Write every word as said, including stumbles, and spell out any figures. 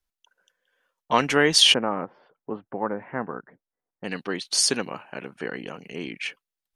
Andreas Schnath was born in Hamburg, and embraced cinema at a very young age.